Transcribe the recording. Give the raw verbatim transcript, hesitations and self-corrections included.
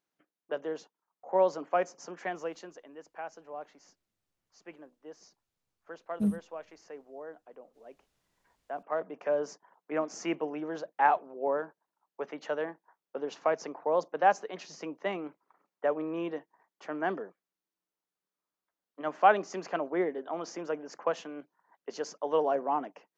that there's quarrels and fights. Some translations in this passage will actually, speaking of this first part of the mm-hmm. verse, will actually say war. I don't like that part because we don't see believers at war with each other, but there's fights and quarrels. But that's the interesting thing that we need to remember. You know, fighting seems kind of weird. It almost seems like this question is just a little ironic.